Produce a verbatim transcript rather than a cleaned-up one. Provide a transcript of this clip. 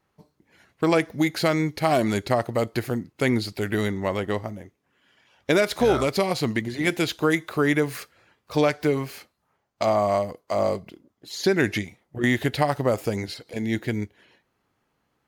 for like weeks on time. They talk about different things that they're doing while they go hunting. And that's cool. Yeah. That's awesome because you get this great creative collective uh, uh, synergy where you could talk about things and you can